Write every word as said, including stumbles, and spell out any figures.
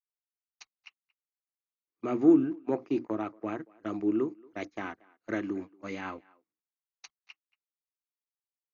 Mavul mokiko rakwar, rambulu, rachar, ralum oyaw.